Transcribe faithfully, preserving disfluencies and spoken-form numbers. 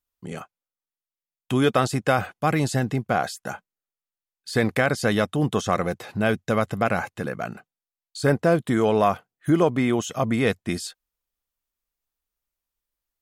Mia. Tuijotan sitä parin sentin päästä. Sen kärsä ja tuntosarvet näyttävät värähtelevän. Sen täytyy olla Hylobius abiettis.